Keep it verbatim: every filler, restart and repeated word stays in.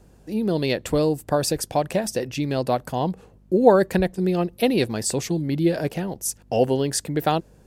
email me at twelve parsecs podcast at gmail dot com or connect with me on any of my social media accounts. All the links can be found